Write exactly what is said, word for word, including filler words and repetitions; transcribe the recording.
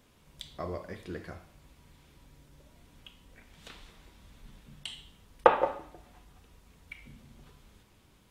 Aber echt lecker.